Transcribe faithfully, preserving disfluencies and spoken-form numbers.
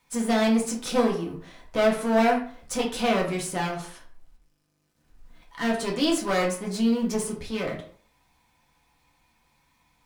design is to kill you. Therefore, take care of yourself." After these words, the genie disappeared.